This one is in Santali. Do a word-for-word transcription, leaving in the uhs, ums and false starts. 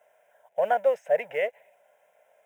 ᱚᱱᱟ ᱫᱚ ᱥᱟᱹᱨᱤᱜᱮ